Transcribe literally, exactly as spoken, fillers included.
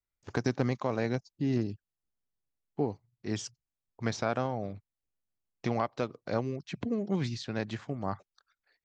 Porque eu tenho também colegas que, pô, eles começaram, tem um hábito, é um tipo um vício, né, de fumar.